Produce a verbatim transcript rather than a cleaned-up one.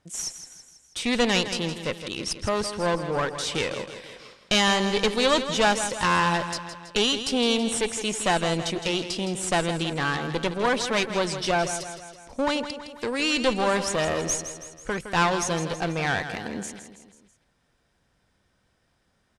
to the nineteen fifties, post-World War Two. And if we look just at eighteen sixty-seven to eighteen seventy-nine, the divorce rate was just zero point three divorces per thousand Americans.